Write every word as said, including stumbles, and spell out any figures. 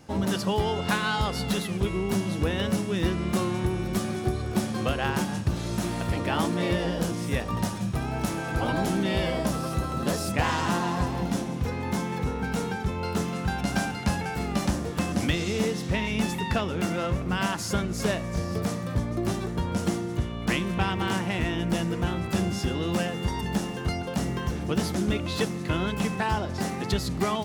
And this whole house just wiggles when the wind blows. But I, I think I'll miss, yeah, gonna miss the sky. Mist paints the color of my sunsets, framed by my hand and the mountain silhouette. Well, this makeshift country palace has just grown